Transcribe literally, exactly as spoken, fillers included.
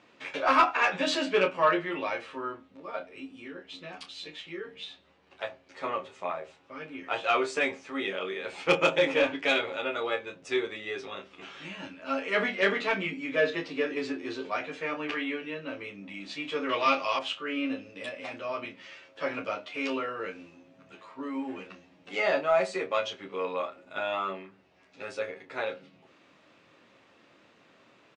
How, how, this has been a part of your life for, what, eight years now? Six years? I, coming up to five. Five years. I, I was saying three earlier. like yeah. kind of, I don't know where the two of the years went. Man, uh, every every time you, you guys get together, is it is it like a family reunion? I mean, do you see each other a lot off screen and and all? I mean, talking about Taylor and the crew and. Yeah, no, I see a bunch of people a lot. Um, there's like a kind of.